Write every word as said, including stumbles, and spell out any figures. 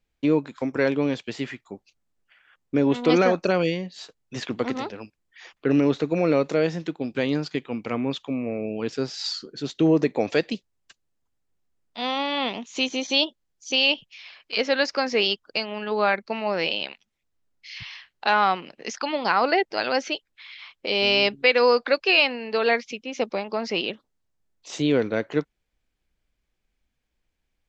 digo que compre algo en específico. Me Mm, gustó la Eso. otra vez, disculpa que te Ujú. interrumpa, pero me gustó como la otra vez en tu cumpleaños que compramos como esas, esos tubos de confeti. Mm, sí, sí, sí, sí. Eso los conseguí en un lugar como de, am, es como un outlet o algo así. Eh, Mm, pero creo que en Dollar City se pueden conseguir. sí, ¿verdad? Creo